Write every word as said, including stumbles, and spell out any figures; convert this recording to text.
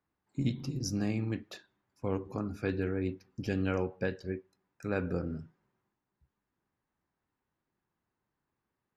It is named for Confederate General Patrick Cleburne.